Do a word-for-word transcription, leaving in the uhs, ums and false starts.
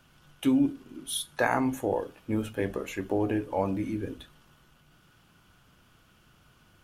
Two Stamford newspapers reported on the event.